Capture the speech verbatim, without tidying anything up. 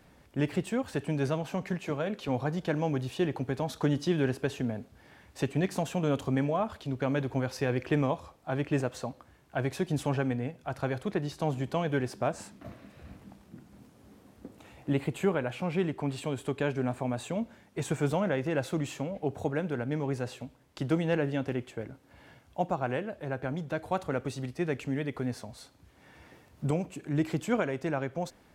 L'écriture, c'est une des inventions culturelles qui ont radicalement modifié les compétences cognitives de l'espèce humaine. C'est une extension de notre mémoire qui nous permet de converser avec les morts, avec les absents, avec ceux qui ne sont jamais nés, à travers toutes les distances du temps et de l'espace. L'écriture, elle a changé les conditions de stockage de l'information, et ce faisant, elle a été la solution au problème de la mémorisation, qui dominait la vie intellectuelle. En parallèle, elle a permis d'accroître la possibilité d'accumuler des connaissances. Donc, l'écriture, elle a été la réponse